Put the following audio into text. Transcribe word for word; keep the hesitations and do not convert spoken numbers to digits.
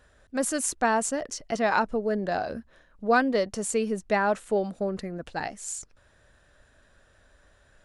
Missus Sparsit, at her upper window, wondered to see his bowed form haunting the place.